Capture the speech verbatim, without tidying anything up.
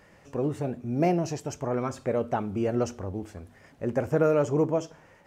Producen menos estos problemas, pero también los producen. El tercero de los grupos